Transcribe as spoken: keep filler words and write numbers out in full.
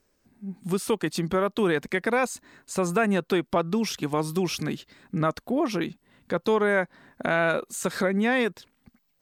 высокой температуре, это как раз создание той подушки воздушной над кожей, которая э, сохраняет